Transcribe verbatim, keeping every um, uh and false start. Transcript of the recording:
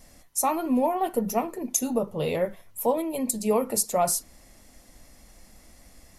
sounded more like a drunken tuba player falling into the orchestra's